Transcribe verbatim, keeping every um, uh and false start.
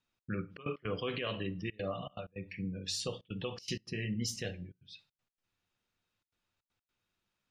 Le peuple regardait Dea avec une sorte d'anxiété mystérieuse.